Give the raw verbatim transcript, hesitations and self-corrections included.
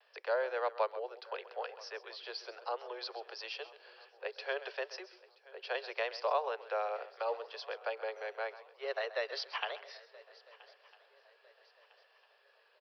To go, they're up by more than twenty points. It was just an unlosable position. They turned defensive, they changed their game style, and uh, Melbourne just went bang, bang, bang, bang. Yeah, they, they just panicked.